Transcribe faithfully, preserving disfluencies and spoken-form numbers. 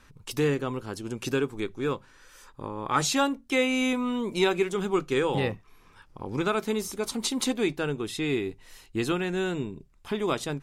기대감을 가지고 좀 기다려보겠고요. 어, 아시안게임 이야기를 좀 해볼게요. 예. 어, 우리나라 테니스가 참 침체되어 있다는 것이 예전에는 팔십육 아시안